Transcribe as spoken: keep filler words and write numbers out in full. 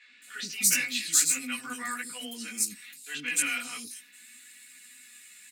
Christine Beck, she's written a number of articles, and there's been a, a